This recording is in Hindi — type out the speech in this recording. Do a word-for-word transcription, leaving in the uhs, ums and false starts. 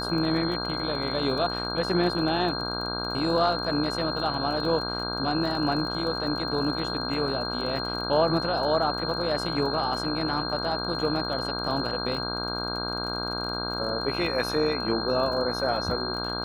सुनने में भी ठीक लगेगा योगा। वैसे मैंने सुना है योगा करने से मतलब हमारा जो मन है, मन की और तन की दोनों की शुद्धि हो जाती है। और मतलब और आपके पास कोई ऐसे योगा आसन के नाम पता है आपको जो मैं कर सकता हूँ घर पे? देखिए, ऐसे योगा और ऐसे आसन